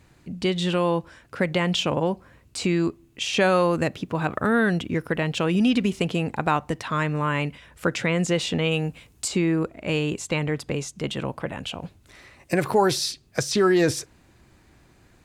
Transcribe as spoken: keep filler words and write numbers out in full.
digital credential to show that people have earned your credential, you need to be thinking about the timeline for transitioning to a standards-based digital credential. And of course, a serious